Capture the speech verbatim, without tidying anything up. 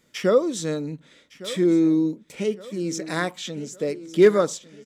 chosen to take these actions that give us